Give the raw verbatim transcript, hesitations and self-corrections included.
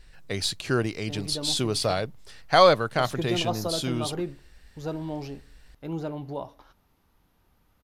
a security agent's suicide. However, confrontation ensues. Nous allons manger et nous allons boire.